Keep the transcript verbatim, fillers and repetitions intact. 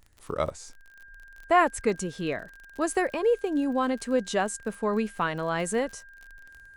for us. That's good to hear. Was there anything you wanted to adjust before we finalize it?